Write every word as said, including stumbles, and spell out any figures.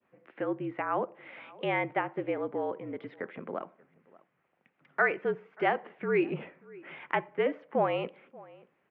fill these out, and that's available in the description below. All right, so step three. At this point,